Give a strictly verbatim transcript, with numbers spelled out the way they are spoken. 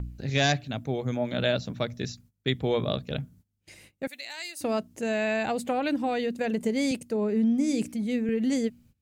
räkna på hur många det är som faktiskt blir påverkade. Ja, för det är ju så att eh, Australien har ju ett väldigt rikt och unikt djurliv.